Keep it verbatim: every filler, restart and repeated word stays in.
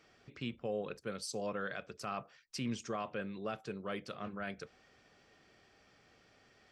People, it's been a slaughter at the top. Teams dropping left and right to unranked.